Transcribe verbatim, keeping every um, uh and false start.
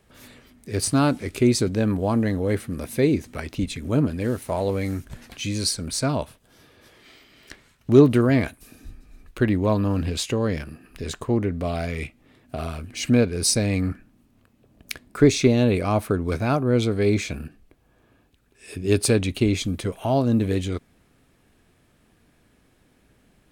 It's not a case of them wandering away from the faith by teaching women. They were following Jesus himself. Will Durant, pretty well-known historian, is quoted by uh, Schmidt as saying, Christianity offered without reservation its education to all individuals